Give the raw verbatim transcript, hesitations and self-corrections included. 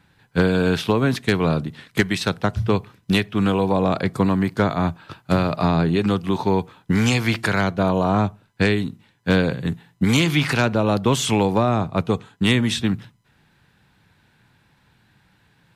e, slovenskej vlády, keby sa takto netunelovala ekonomika a, a, a jednoducho nevykradala, hej, e, nevykradala doslova, a to nemyslím